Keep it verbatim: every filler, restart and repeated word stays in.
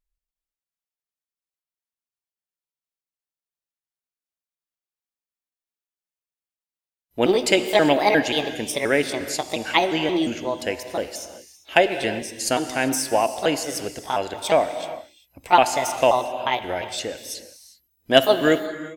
When we take thermal energy into consideration, something highly unusual takes place. Hydrogens sometimes swap places with the positive charge, a process called hydride shifts. Methyl group